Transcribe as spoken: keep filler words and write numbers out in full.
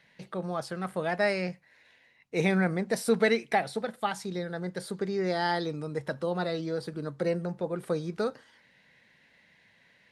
Es como hacer una fogata, es, es en un ambiente súper, claro, súper fácil, en un ambiente súper ideal, en donde está todo maravilloso, que uno prende un poco el fueguito